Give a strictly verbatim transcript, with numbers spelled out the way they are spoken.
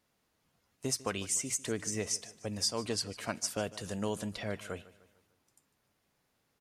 This body ceased to exist when the soldiers were transferred to the Northern Territory.